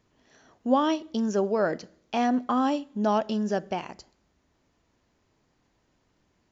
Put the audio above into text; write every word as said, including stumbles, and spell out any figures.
Why in the world am I not in the bed?